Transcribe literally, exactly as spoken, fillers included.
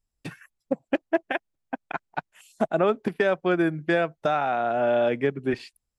انا قلت فيها فودن، فيها بتاع جردش.